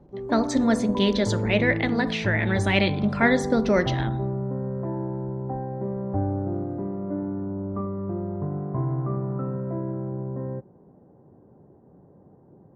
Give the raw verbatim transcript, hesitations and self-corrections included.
Felton was engaged as a writer and lecturer and resided in Cartersville, Georgia.